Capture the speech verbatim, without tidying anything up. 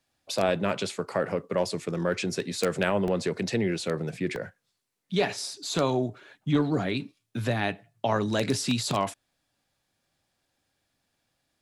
side, not just for CartHook, but also for the merchants that you serve now and the ones you'll continue to serve in the future? Yes. So you're right that our legacy software